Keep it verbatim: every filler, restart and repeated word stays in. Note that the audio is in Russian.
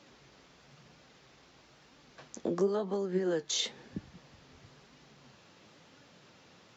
Global Village.